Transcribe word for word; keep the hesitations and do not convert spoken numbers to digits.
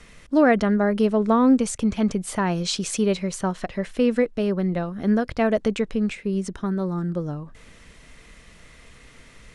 Laura Dunbar gave a long, discontented sigh as she seated herself at her favorite bay window and looked out at the dripping trees upon the lawn below.